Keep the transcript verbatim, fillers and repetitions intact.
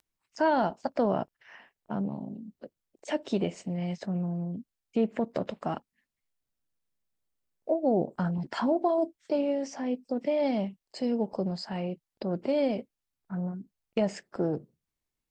か、あとは、あの、茶器ですね、その、ティーポットとかを、あの、タオバオっていうサイトで、中国のサイトで、あの、安く